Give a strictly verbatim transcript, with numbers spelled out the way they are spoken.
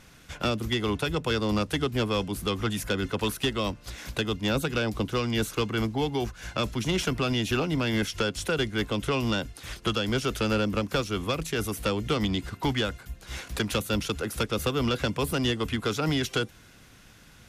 A drugiego lutego pojadą na tygodniowy obóz do Grodziska Wielkopolskiego. Tego dnia zagrają kontrolnie z Chrobrym Głogów, a w późniejszym planie Zieloni mają jeszcze cztery gry kontrolne. Dodajmy, że trenerem bramkarzy w Warcie został Dominik Kubiak. Tymczasem przed ekstraklasowym Lechem Poznań i jego piłkarzami jeszcze